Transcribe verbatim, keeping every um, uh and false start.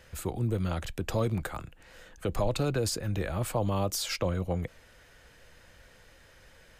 für unbemerkt betäuben kann. Reporter des N D R-Formats Steuerung